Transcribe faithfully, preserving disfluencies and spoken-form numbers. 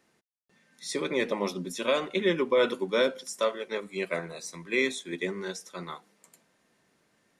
Сегодня это может быть Иран или любая другая представленная в Генеральной Ассамблее суверенная страна.